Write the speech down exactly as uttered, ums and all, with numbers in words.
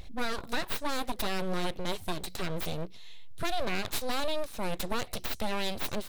Well, that's where the download method comes in. Pretty much learning through direct experience and